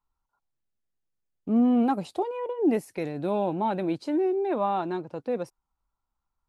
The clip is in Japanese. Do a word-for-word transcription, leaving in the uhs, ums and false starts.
うーん、なんか人によるんですけれど、まあ、でもいちねんめはなんか例えば